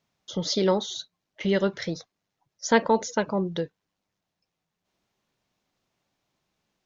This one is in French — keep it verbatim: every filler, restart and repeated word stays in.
Son silence, puis reprit: — Cinquante cinquante-deux.